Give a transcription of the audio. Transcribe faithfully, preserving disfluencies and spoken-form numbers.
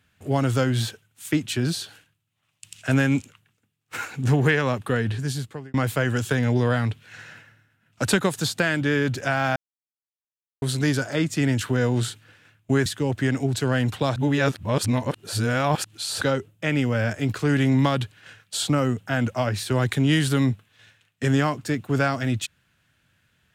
one of those features. And then the wheel upgrade. This is probably my favourite thing all around. I took off the standard, uh, these are eighteen inch wheels with Scorpion All-Terrain Plus. We have not go anywhere, including mud, snow and ice. So I can use them in the Arctic without any